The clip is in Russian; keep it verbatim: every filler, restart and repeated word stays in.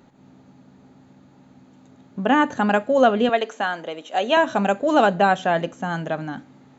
брат хамракулов лев александрович а я хамракулова даша александровна